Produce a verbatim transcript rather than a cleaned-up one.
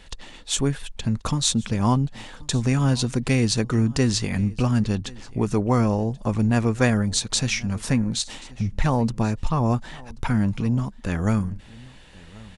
swift and constantly on, till the eyes of the gazer grew dizzy and blinded with the whirl of a never-varying succession of things, impelled by a power apparently not their own.